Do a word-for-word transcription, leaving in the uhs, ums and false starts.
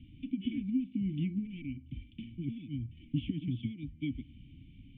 Это производство Егора. Еще раз. Еще раз ты.